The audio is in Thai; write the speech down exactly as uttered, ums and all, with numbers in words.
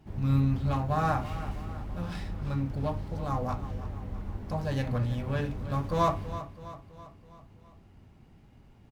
มึงเราว่าเอ้ยมึงกูว่าพวกเราอะต้องใจเย็นกว่านี้เว้ยแล้วก็